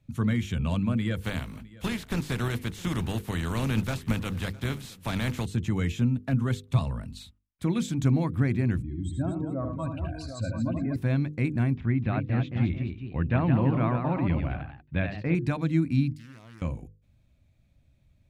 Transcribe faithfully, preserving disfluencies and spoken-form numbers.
Information on Money F M. Please consider if it's suitable for your own investment objectives, financial situation, and risk tolerance. To listen to more great interviews, download our podcasts at money f m eight nine three dot s g or download our audio app. That's A W E D O.